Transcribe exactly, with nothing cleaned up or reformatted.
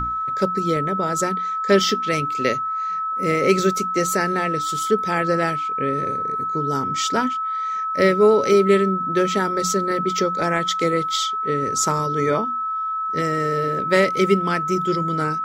Kapı yerine bazen karışık renkli, e, egzotik desenlerle süslü perdeler e, kullanmışlar. E, ve o evlerin döşenmesine birçok araç gereç e, sağlıyor. E, ve evin maddi durumuna